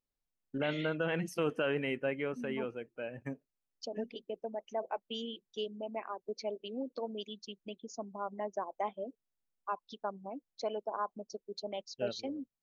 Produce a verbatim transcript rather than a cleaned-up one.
London तो मैंने सोचा भी नहीं था कि वो सही हो सकता है। चलो ठीक है, तो मतलब अभी गेम में मैं आगे चल रही हूँ, तो मेरी जीतने की संभावना ज्यादा है, आपकी कम है। चलो, तो आप मुझसे पूछो नेक्स्ट चलो, क्वेश्चन।